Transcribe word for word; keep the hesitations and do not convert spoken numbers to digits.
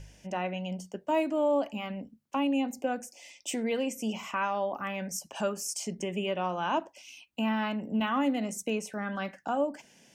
diving into the Bible and finance books to really see how I am supposed to divvy it all up. And now I'm in a space where I'm like, oh,